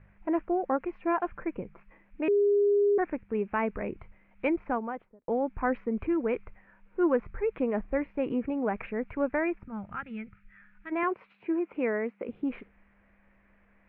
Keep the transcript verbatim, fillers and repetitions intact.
and a full orchestra of crickets made perfectly vibrate, insomuch that old Parson Too-Wit, who was preaching a Thursday evening lecture to a very small audience, announced to his hearers that he should